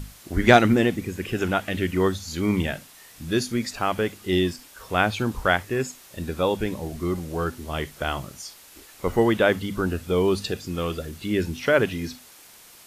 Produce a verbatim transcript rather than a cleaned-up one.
We've got a minute because the kids have not entered your Zoom yet. This week's topic is classroom practice and developing a good work-life balance. Before we dive deeper into those tips and those ideas and strategies,